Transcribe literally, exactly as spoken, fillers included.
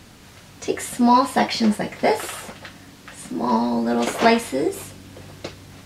Take small sections like this, small little slices,